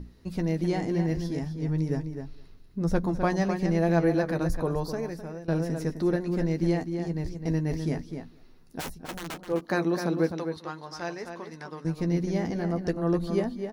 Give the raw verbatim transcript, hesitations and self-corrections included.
Ingeniería en Energía. Bienvenida. Nos acompaña la ingeniera Gabriela Carrascolosa, egresada de la licenciatura en Ingeniería en Energía. Así como el doctor Carlos Alberto Guzmán González, coordinador de Ingeniería en Nanotecnología